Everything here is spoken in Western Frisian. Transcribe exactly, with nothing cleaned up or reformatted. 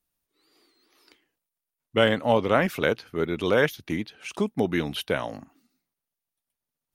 By in âlderijflat wurde de lêste tiid scootmobilen stellen.